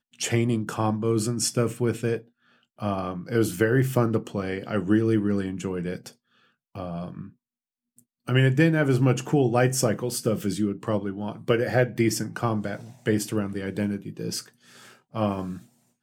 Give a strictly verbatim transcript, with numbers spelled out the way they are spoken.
chaining combos and stuff with it. Um, it was very fun to play. I really, really enjoyed it. Um, I mean, it didn't have as much cool light cycle stuff as you would probably want, but it had decent combat based around the identity disc. Um,